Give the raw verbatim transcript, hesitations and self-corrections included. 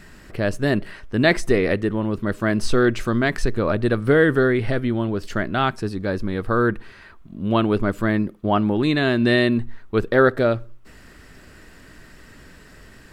Then the next day I did one with my friend Serge from Mexico. I did a very, very heavy one with Trent Knox, as you guys may have heard. One with my friend Juan Molina, and then with Erica